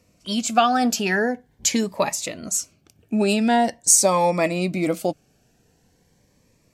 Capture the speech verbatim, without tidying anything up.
Each volunteer, two questions. We met so many beautiful